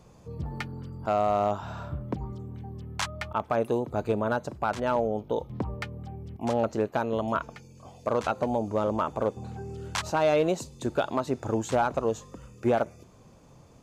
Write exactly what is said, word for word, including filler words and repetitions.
uh, apa itu bagaimana cepatnya untuk mengecilkan lemak perut atau membuang lemak perut. Saya ini juga masih berusaha terus biar